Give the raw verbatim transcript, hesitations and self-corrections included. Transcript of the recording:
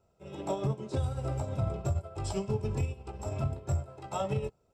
গরম চা চুমুক দিই আমি